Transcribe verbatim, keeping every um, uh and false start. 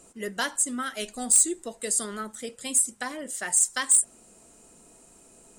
Le bâtiment est conçu pour que son entrée principale fasse face